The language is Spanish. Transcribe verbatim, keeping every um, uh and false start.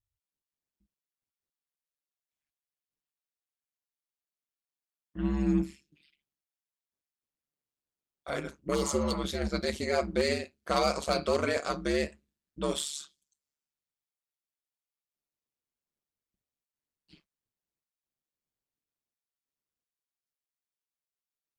Mm, a ver, voy a hacer una posición estratégica B, cava- o sea, torre a B dos.